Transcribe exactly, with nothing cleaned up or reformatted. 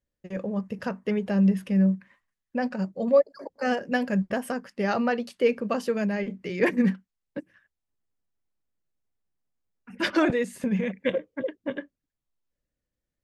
って思って買ってみたんですけど、なんか思いのほか、なんかダサくて、あんまり着ていく場所がないっていう。そうですね。